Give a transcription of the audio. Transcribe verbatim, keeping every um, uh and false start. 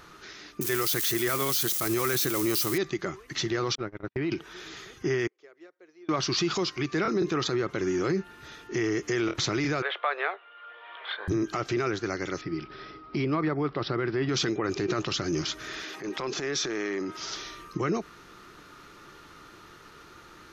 de los exiliados españoles en la Unión Soviética, exiliados en la Guerra Civil, eh, que había perdido a sus hijos, literalmente los había perdido, ¿eh? Eh, en la salida de España sí. a finales de la Guerra Civil, y no había vuelto a saber de ellos en cuarenta y tantos años. Entonces, eh, bueno...